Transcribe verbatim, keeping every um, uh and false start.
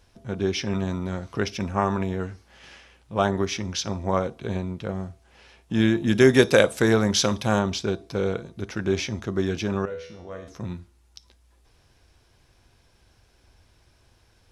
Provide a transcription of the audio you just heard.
edition and uh, Christian Harmony are languishing somewhat, and uh, you you do get that feeling sometimes that uh, the tradition could be a generation away from